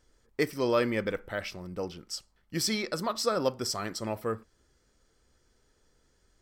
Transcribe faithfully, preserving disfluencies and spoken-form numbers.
if you'll allow me a bit of personal indulgence. You see, as much as I love the science on offer,